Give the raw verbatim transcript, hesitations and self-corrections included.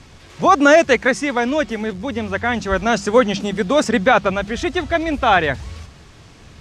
Вот на этой красивой ноте мы будем заканчивать наш сегодняшний видос. Ребята, напишите в комментариях,